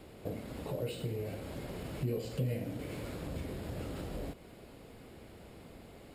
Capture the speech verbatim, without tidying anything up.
Of course, the, uh, you'll stand.